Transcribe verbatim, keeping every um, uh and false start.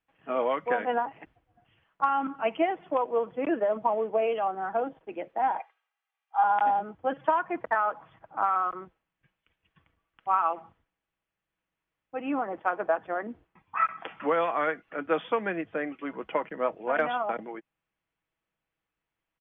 Oh, okay. Well, then I, um, I guess what we'll do then, while we wait on our host to get back, um, let's talk about, um, wow, what do you want to talk about, Jordan? Well, I, there's so many things we were talking about last time. We